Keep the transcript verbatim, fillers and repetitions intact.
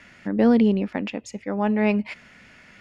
vulnerability in your friendships. If you're wondering